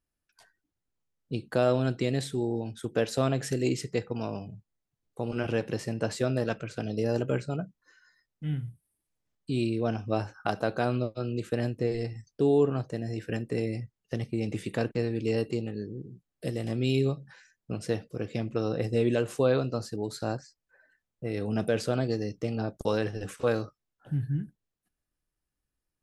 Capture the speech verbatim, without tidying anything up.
Y cada uno tiene su, su persona que se le dice que es como, como una representación de la personalidad de la persona. Mm. Y bueno, vas atacando en diferentes turnos, tenés diferentes, tenés que identificar qué debilidad tiene el, el enemigo. Entonces, por ejemplo, es débil al fuego, entonces vos usas eh, una persona que te- tenga poderes de fuego. Ujú.